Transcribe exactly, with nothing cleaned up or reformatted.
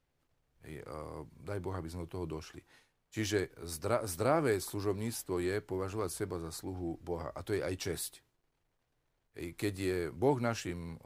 Hej, daj Boh, aby sme do toho došli. Čiže zdra, zdravé služobníctvo je považovať seba za sluhu Boha. A to je aj česť. Hej, keď je Boh našim